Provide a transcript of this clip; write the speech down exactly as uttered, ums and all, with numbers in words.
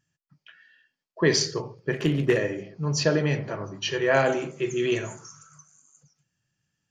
Questo perché gli dei non si alimentano di cereali e di vino.